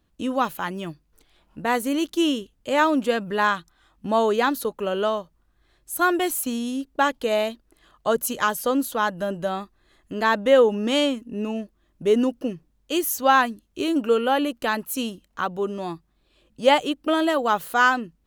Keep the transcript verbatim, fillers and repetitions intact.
iwafanyom baziliki eyaunjuebla moyamso klolo sambesi kpake oti asonsua dandan ngabewomenu benukun isua inglololikanti abonuan ye ikplonle wafam